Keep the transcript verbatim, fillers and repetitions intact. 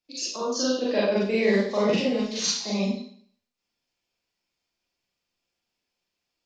This also took up a bigger portion of the screen.